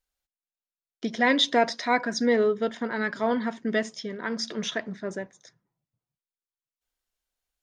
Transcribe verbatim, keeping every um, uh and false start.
Die Kleinstadt Tarker's Mill wird von einer grauenhaften Bestie in Angst und Schrecken versetzt.